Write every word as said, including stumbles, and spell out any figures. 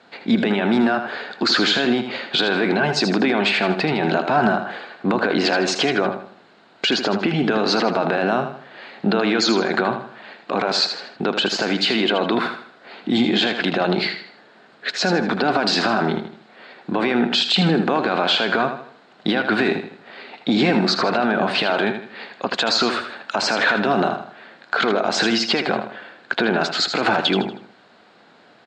i Beniamina usłyszeli, że wygnańcy budują świątynię dla Pana, Boga Izraelskiego, przystąpili do Zorobabela, do Jozuego oraz do przedstawicieli rodów i rzekli do nich: chcemy budować z wami, bowiem czcimy Boga waszego, jak wy, i Jemu składamy ofiary od czasów Asarhadona, króla asyryjskiego, który nas tu sprowadził.